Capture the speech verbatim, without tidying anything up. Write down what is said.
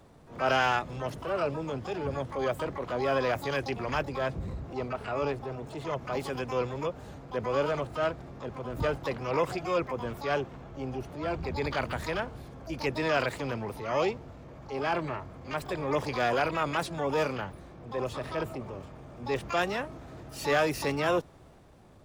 para mostrar al mundo entero, y lo hemos podido hacer porque había delegaciones diplomáticas y embajadores de muchísimos países de todo el mundo, de poder demostrar el potencial tecnológico, el potencial industrial que tiene Cartagena y que tiene la región de Murcia. Hoy, el arma más tecnológica, el arma más moderna de los ejércitos de España se ha diseñado